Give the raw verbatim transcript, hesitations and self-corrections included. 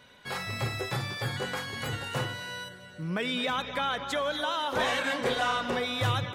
मैया का चोला है रंगला, मैया